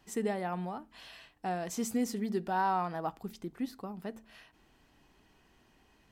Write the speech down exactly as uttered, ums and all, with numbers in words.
c'est derrière moi. Euh, si ce n'est celui de ne pas en avoir profité plus, quoi, en fait.